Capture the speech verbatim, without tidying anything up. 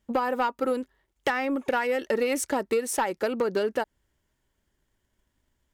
Bar वापरून time trial race खातीर cycle बदलतात.